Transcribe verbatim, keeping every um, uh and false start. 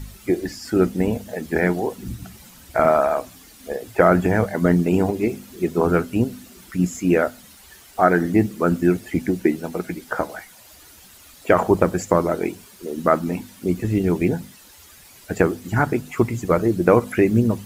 कि इस सूरत में जो है वो चार्ज जो है अमेंड नहीं होंगे। ये दो हज़ार तीन पी सी आर एल जिद one zero three to page number पे लिखा हुआ है। चाकू तपिस्ताद आ गई बाद में, नीचे चीज हो गई ना। अच्छा, यहाँ पे एक छोटी सी बात है, विदाउट फ्रेमिंग ऑफ